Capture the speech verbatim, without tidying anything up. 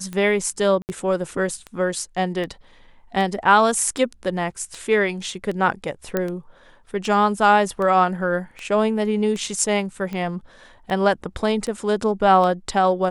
very still before the first verse ended, and Alice skipped the next, fearing she could not get through, for John's eyes were on her, showing that he knew she sang for him, and let the plaintive little ballad tell what